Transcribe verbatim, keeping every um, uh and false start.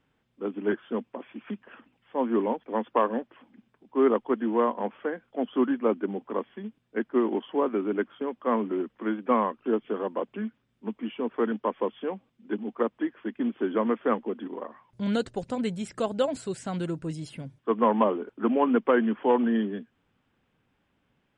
des élections pacifiques, sans violence, transparentes, pour que la Côte d'Ivoire enfin consolide la démocratie et qu'au soir des élections, quand le président actuel sera battu, nous puissions faire une passation démocratique, ce qui ne s'est jamais fait en Côte d'Ivoire. On note pourtant des discordances au sein de l'opposition. C'est normal. Le monde n'est pas uniforme ni